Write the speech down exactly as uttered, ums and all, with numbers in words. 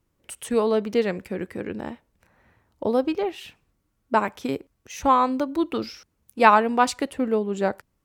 tutuyor olabilirim körü körüne. Olabilir. Belki şu anda budur. Yarın başka türlü olacak.